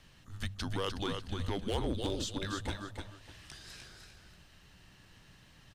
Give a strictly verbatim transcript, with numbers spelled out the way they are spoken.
Victor Radley, like a one-on-one, what do you reckon?